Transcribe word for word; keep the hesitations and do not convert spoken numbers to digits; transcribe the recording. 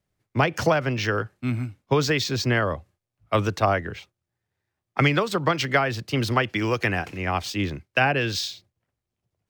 Mike Clevenger, mm-hmm. Jose Cisnero of the Tigers. I mean, those are a bunch of guys that teams might be looking at in the offseason. That is